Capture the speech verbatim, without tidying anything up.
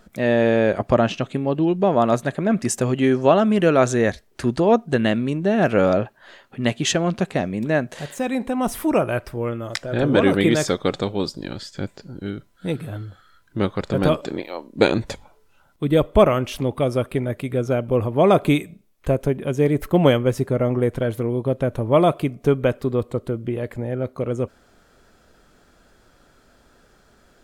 a parancsnoki modulban van, az nekem nem tiszta, hogy ő valamiről azért tudott, de nem mindenről. Hogy neki sem mondtak el mindent. Hát szerintem az fura lett volna. Tehát ember valakinek... ő még vissza akarta hozni azt, tehát ő igen. meg akarta tehát menteni a... a bent. Ugye a parancsnok az, akinek igazából, ha valaki, tehát hogy azért itt komolyan veszik a ranglétrás dolgokat, tehát ha valaki többet tudott a többieknél, akkor ez a